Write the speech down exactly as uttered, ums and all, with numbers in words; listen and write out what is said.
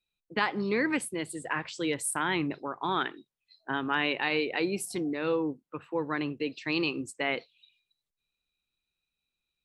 that nervousness is actually a sign that we're on. Um, I, I, I used to know before running big trainings that